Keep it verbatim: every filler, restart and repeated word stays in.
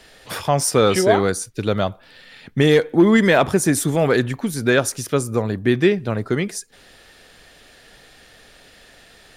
France, euh, c'est, ouais, c'était de la merde. Mais oui, oui, mais après, c'est souvent... Et du coup, c'est d'ailleurs ce qui se passe dans les B D, dans les comics.